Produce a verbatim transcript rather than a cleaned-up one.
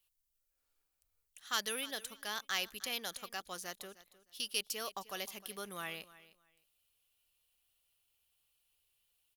সাদৰী নথকা আইপিতাই নথকা পঁজাটোত সি কেতিয়াও অকলে থাকিব নোৱাৰে